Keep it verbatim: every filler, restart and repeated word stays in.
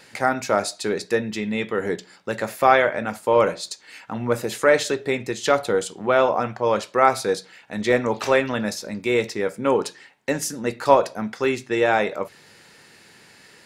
contrast to its dingy neighbourhood, like a fire in a forest, and with its freshly painted shutters, well unpolished brasses, and general cleanliness and gaiety of note, instantly caught and pleased the eye of